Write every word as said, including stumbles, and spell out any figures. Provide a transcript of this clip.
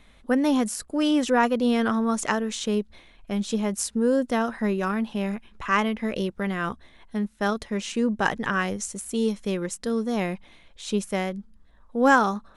When they had squeezed Raggedy Ann almost out of shape, and she had smoothed out her yarn hair, patted her apron out, and felt her shoe button eyes to see if they were still there, she said, "Well,